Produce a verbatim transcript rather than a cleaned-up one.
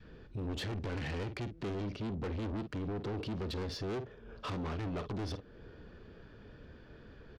مجھے ڈر ہے کہ تیل کی بڑھی ہوئی قیمتوں کی وجہ سے ہمارے نقد